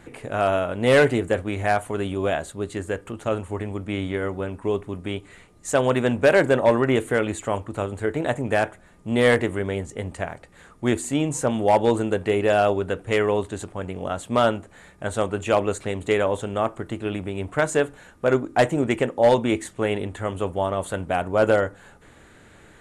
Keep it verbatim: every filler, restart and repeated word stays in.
Uh, narrative that we have for the U S, which is that two thousand fourteen would be a year when growth would be somewhat even better than already a fairly strong two thousand thirteen. I think that narrative remains intact. We have seen some wobbles in the data with the payrolls disappointing last month and some of the jobless claims data also not particularly being impressive, but I think they can all be explained in terms of one-offs and bad weather.